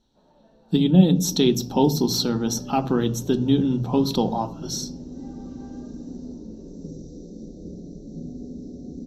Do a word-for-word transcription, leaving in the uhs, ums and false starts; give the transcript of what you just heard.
The United States Postal Service operates the Newton Postal Office.